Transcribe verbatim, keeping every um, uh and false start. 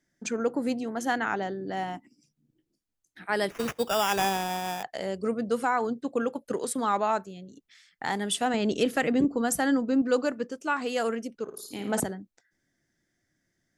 انشر لكم فيديو مثلا على ال على الفيسبوك او على جروب الدفعه وانتوا كلكم بترقصوا مع بعض. يعني انا مش فاهمه يعني ايه الفرق بينكم مثلا وبين بلوجر بتطلع هي اوريدي بترقص يعني مثلا.